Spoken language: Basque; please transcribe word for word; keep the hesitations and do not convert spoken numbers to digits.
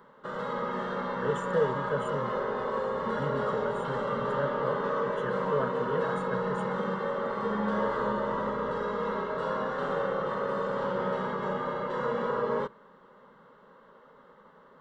Beste eritasun juridiko batzuen kontrako txertoak ere aztertu zituen.